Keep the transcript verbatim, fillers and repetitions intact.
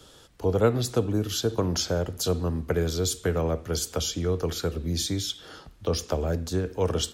Podran establir-se concerts amb empreses per a la prestació dels servicis d'hostalatge o restauració.